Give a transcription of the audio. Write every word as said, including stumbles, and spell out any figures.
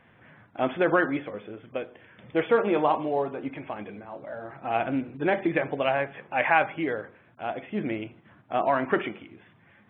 Um, so they're great resources, but there's certainly a lot more that you can find in malware. Uh, and the next example that I have, I have here, uh, excuse me, uh, are encryption keys.